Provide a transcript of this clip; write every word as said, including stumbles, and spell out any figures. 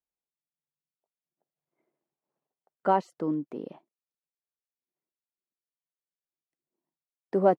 Kastuntie. tuhat